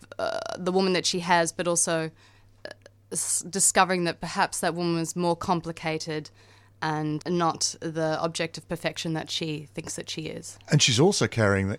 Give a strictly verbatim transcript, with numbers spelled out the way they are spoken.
uh, the woman that she has, but also uh, discovering that perhaps that woman was more complicated and not the object of perfection that she thinks that she is. And she's also carrying